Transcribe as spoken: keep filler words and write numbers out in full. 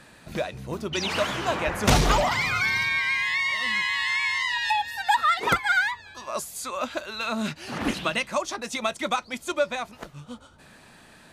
Für ein Foto bin ich doch immer gern zu haben. Aua! Lebst du noch, Alpaka? Was zur Hölle? Nicht mal der Coach hat es jemals gewagt, mich zu bewerfen.